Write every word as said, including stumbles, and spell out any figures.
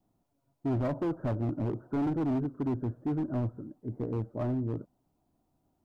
He is also a cousin of experimental music producer Steven Ellison, aka Flying Lotus.